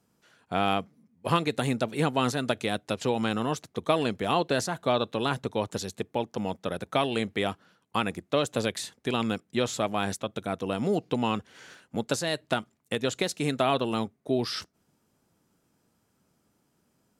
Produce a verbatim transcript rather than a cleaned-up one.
Ää, hankintahinta ihan vaan sen takia, että Suomeen on ostettu kalliimpia autoja. Sähköautot on lähtökohtaisesti polttomoottoreita kalliimpia, ainakin toistaiseksi. Tilanne jossain vaiheessa totta kai tulee muuttumaan, mutta se, että, että jos keskihinta autolle on kuusi